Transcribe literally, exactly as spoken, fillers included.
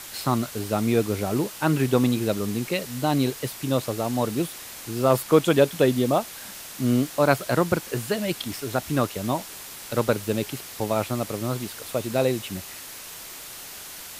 San za Miłego Żalu, Andrew Dominik za Blondynkę, Daniel Espinosa za Morbius, zaskoczenia tutaj nie ma, oraz Robert Zemeckis za Pinokia. No, Robert Zemeckis, poważne naprawdę nazwisko. Słuchajcie, dalej lecimy.